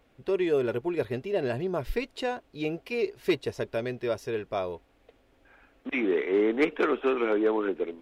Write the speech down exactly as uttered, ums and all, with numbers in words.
territorio de la República Argentina en la misma fecha, y en qué fecha exactamente va a ser el pago. Mire, en esto nosotros habíamos determinado